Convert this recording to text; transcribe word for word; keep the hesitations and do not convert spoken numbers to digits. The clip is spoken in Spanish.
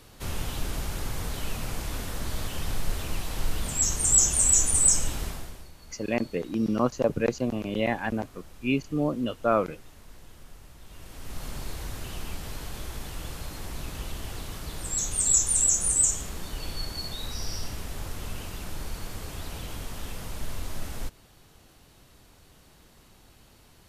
Excelente, y no se aprecian en ella anacronismos notables.